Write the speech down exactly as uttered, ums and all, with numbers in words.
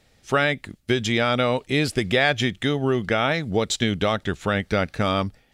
Frank Viggiano is the gadget guru guy. what's new doctor frank dot com.